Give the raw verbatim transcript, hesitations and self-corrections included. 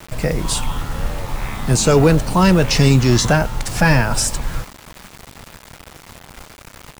case. And so when climate changes that fast,